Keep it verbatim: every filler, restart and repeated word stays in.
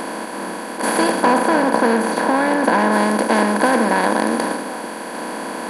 The state also includes Torrens Island and Garden Island.